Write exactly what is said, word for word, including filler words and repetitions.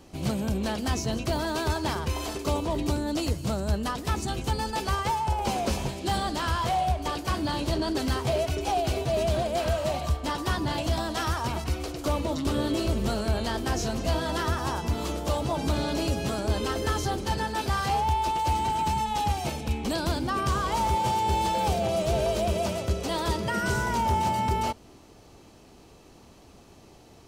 Mana na jangana, como mani, mana na jangana, na na e, na na e, na na na na na na e, na na na na, como mani, mana na jangana, como mani, mana na jangana, na na e, na na